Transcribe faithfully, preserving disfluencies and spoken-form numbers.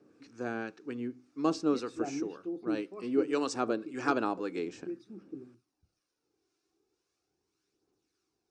that when you, must-knows are for sure, right? And you, you almost have an, you have an obligation.